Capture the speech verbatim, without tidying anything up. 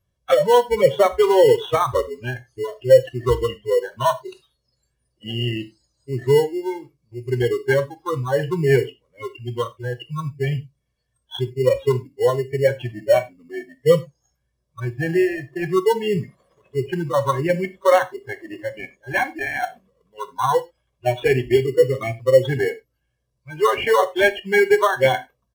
Vamos começar pelo sábado, né? O Atlético jogou em Florianópolis e o jogo no primeiro tempo foi mais do mesmo, né? O time do Atlético não tem circulação de bola e criatividade no meio de campo, mas ele teve o domínio, porque o time do Avaí é muito fraco tecnicamente. Aliás, é normal da Série B do Campeonato Brasileiro. Mas eu achei o Atlético meio devagar.